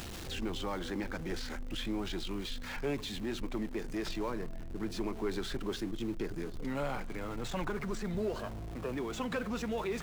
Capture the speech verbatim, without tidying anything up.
Os meus olhos em minha cabeça, do Senhor Jesus, antes mesmo que eu me perdesse. E olha, eu vou dizer uma coisa, eu sempre gostei muito de me perder. Ah, Adriano, eu só não quero que você morra, entendeu? Eu só não quero que você morra.